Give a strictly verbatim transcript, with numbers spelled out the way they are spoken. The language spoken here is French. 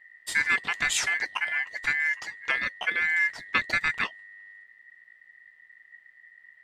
C'est une invitation au canal Britannique dans la colonie du Bateau des Gars.